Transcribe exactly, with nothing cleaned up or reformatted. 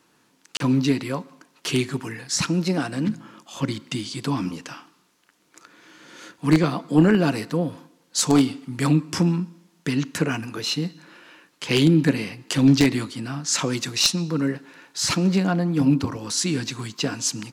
경제력, 계급을 상징하는 허리띠이기도 합니다. 우리가 오늘날에도 소위 명품 벨트라는 것이 개인들의 경제력이나 사회적 신분을 상징하는 용도로 쓰여지고 있지 않습니까?